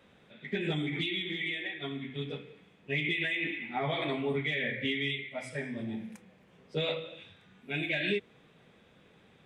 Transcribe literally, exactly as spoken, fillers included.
ಯಾಕಂದ್ರೆ ನಮ್ಗೆ ಟಿವಿ ಮೀಡಿಯಾನೇ ನಮ್ಗೆ ಟೂ ತೌ ನೈಂಟಿ ನೈನ್ ಆವಾಗ ನಮ್ಮೂರಿಗೆ ಟಿವಿ ಫಸ್ಟ್ ಟೈಮ್ ಬಂದಿದೆ. ಸೊ ನನಗೆ ಅಲ್ಲಿ